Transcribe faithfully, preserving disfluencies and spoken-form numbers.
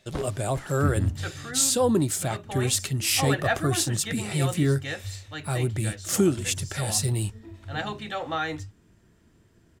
about her, and so many factors can shape a person's behavior. I would be foolish to pass any. And I hope you don't mind